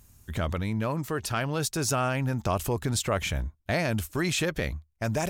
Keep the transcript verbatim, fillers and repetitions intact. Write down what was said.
company known for timeless design and thoughtful construction, and free shipping, and that